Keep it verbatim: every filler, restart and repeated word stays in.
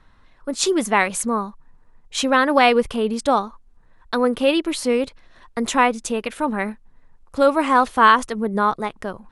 When she was very small, she ran away with Katie's doll, and when Katie pursued and tried to take it from her, Clover held fast and would not let go.